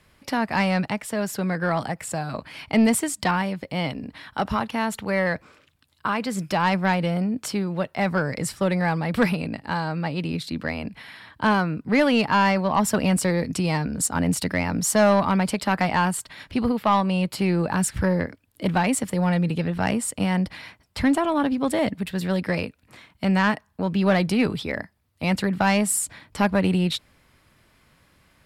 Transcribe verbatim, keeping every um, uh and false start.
TikTok, I am X O Swimmer Girl X O, and this is Dive In, a podcast where I just dive right into whatever is floating around my brain, um, my A D H D brain. Um, really, I will also answer D Ms on Instagram. So on my TikTok, I asked people who follow me to ask for advice if they wanted me to give advice, and turns out a lot of people did, which was really great. And that will be what I do here. Answer advice, talk about A D H D.